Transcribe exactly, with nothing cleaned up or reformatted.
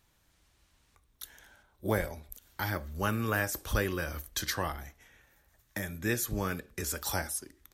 Well, I have one last play left to try, and this one is a classic.